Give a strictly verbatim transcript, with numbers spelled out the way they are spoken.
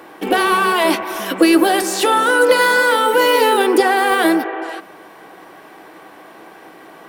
We were strong, now we're undone.